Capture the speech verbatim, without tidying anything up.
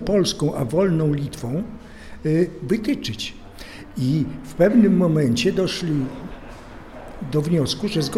Polską a wolną Litwą wytyczyć. I w pewnym momencie doszli do wniosku, że zgodnie